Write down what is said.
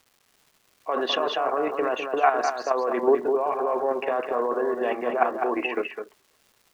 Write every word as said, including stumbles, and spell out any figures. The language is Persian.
پادشاه در حالی که مشغول اسب سواری بود راه را گم کرد و وارد جنگل انبوهی شد.